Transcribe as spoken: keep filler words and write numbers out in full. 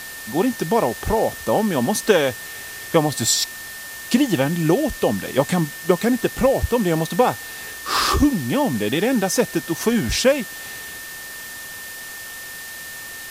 Det går inte bara att prata om. Jag måste, jag måste skriva en låt om det. Jag kan, jag kan inte prata om det. Jag måste bara sjunga om det. Det är det enda sättet att få ur sig